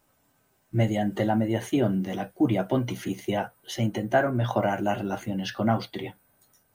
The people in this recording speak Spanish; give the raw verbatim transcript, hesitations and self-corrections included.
Mediante la mediación de la Curia Pontificia se intentaron mejorar las relaciones con Austria.